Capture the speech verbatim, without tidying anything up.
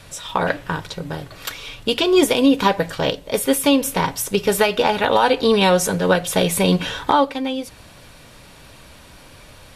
It's hard after, but you can use any type of clay. It's the same steps, because I get a lot of emails on the website saying, oh, can I use